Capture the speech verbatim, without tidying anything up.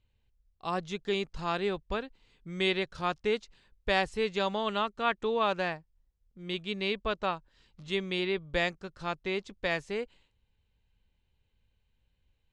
अज्ज केईं थाह्‌रें उप्पर मेरे खाते च पैसे जमा होना घट्ट होआ दा ऐ। मिगी नेईं पता जे मेरे बैंक खाते च पैसे